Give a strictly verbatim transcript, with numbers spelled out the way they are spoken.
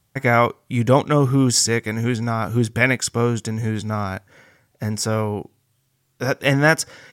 out. You don't know who's sick and who's not, who's been exposed and who's not. And so that, and that's,